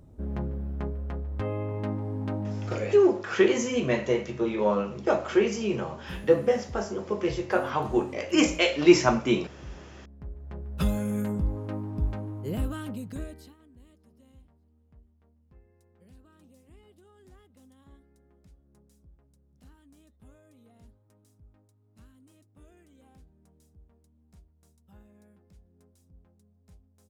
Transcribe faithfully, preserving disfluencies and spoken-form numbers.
Correct. You crazy man, tell people you all, you're crazy, you know. The best part Singapore Malaysia Cup, how good? At least, at least something.